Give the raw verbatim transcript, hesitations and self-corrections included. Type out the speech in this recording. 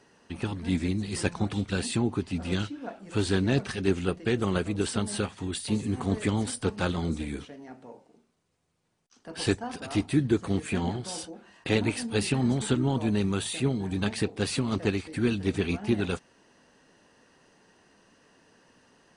Miséricorde divine et sa contemplation au quotidien faisaient naître et développer dans la vie de Sainte Sœur Faustine une confiance totale en Dieu. Cette attitude de confiance est l'expression non seulement d'une émotion ou d'une acceptation intellectuelle des vérités de la